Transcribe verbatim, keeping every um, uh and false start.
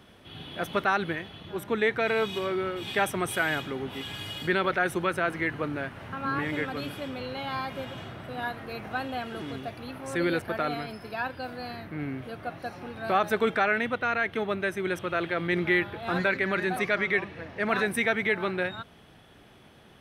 अस्पताल में, उसको लेकर क्या समस्या है आप लोगों की? बिना बताए सुबह से आज गेट बंद है, मेन गेट बंद से मिलने आए थे तो यार गेट बंद है, हम लोग को तकलीफ हो रही है, सिविल अस्पताल में इंतजार कर रहे हैं जो कब तक खुल रहा है। तो आपसे कोई कारण नहीं बता रहा है क्यों बंद है सिविल अस्पताल का मेन गेट? अंदर के इमरजेंसी का भी गेट इमरजेंसी का भी गेट बंद है।